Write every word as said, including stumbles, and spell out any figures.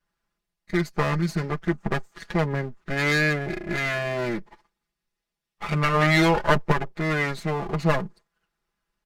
que estaban diciendo que prácticamente eh, han habido, aparte de eso, o sea,